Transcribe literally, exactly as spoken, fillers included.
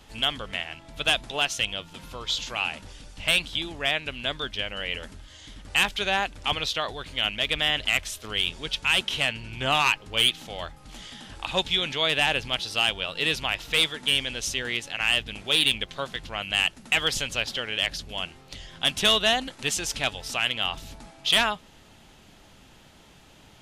Number Man, for that blessing of the first try. Thank you, random number generator. After that, I'm going to start working on Mega Man X three, which I cannot wait for. I hope you enjoy that as much as I will. It is my favorite game in the series, and I have been waiting to perfect run that ever since I started X one. Until then, this is Kevel signing off. Ciao!